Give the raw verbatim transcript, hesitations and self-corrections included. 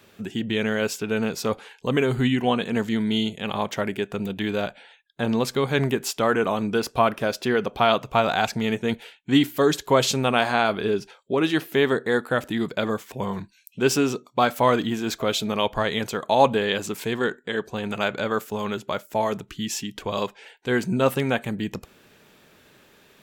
he'd be interested in it. So let me know who you'd want to interview me, and I'll try to get them to do that. And let's go ahead and get started on this podcast here at The Pilot, The Pilot Ask Me Anything. The first question that I have is, what is your favorite aircraft that you have ever flown? This is by far the easiest question that I'll probably answer all day, as the favorite airplane that I've ever flown is by far the P C twelve. There's nothing that can beat the